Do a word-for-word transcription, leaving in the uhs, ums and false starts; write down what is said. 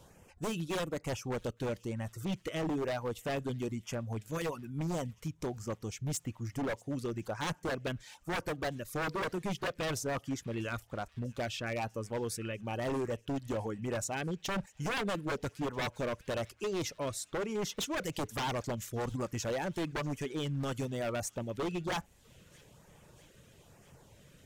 Végig érdekes volt a történet, vitt előre, hogy felgöngyörítsem, hogy vajon milyen titokzatos, misztikus dolog húzódik a háttérben. Voltak benne fordulatok is, de persze, aki ismeri Lovecraft munkásságát, az valószínűleg már előre tudja, hogy mire számítson. Jól meg voltak írva a karakterek és a sztori is, és volt egy-két váratlan fordulat is a játékban, úgyhogy én nagyon élveztem a végigját.